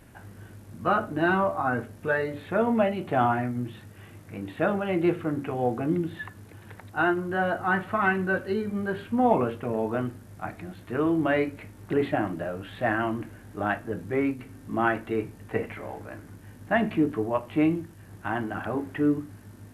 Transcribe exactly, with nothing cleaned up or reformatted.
But now I've played so many times in so many different organs, and uh, I find that even the smallest organ I can still make glissandos sound like the big mighty theatre organ. Thank you for watching, and I hope to